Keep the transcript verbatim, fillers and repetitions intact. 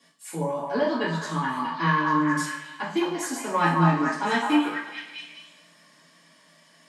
for a little bit of time, and I think this is the right moment, and I think